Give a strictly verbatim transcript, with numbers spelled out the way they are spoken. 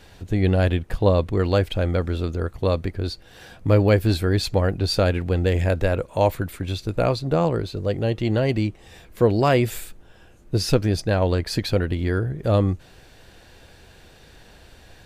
the United Club. We're lifetime members of their club because my wife is very smart and decided when they had that offered for just a thousand dollars in like nineteen ninety for life. This is something that's now like six hundred a year. Um,